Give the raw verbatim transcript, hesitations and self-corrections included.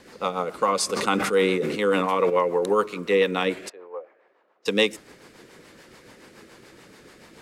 uh, across the country and here in Ottawa. We're working day and night to, uh, to make